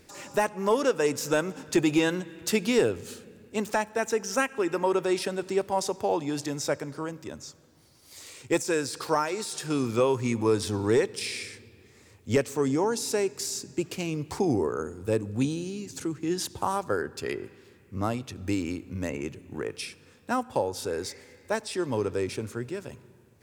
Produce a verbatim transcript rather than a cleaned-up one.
That motivates them to begin to give. In fact, that's exactly the motivation that the Apostle Paul used in Second Corinthians. It says, Christ, who though he was rich, yet for your sakes became poor, that we through his poverty might be made rich. Now Paul says, that's your motivation for giving.